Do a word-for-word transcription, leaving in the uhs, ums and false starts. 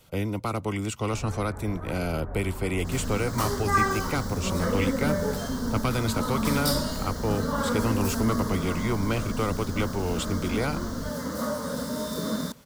Είναι πάρα πολύ δύσκολο όσον αφορά την ε, περιφερειακή στο ρεύμα από δυτικά προς ανατολικά. Τα πάντα είναι στα κόκκινα από σχεδόν το νοσοκομείο Παπαγεωργίου μέχρι τώρα από ό,τι βλέπω στην Πηλαία.